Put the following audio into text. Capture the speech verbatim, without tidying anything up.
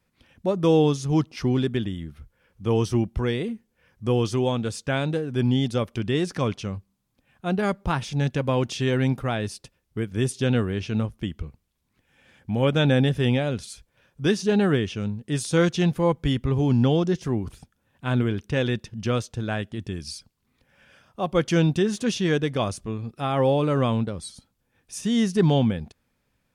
But those who truly believe, those who pray, those who understand the needs of today's culture, and are passionate about sharing Christ with this generation of people. More than anything else, this generation is searching for people who know the truth and will tell it just like it is. Opportunities to share the gospel are all around us. Seize the moment.